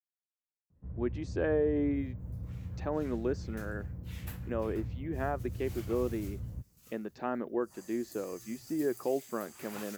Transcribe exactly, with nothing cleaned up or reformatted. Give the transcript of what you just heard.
would you say telling the listener, you know, if you have the capability and the time at work to do so, if you see a cold front coming in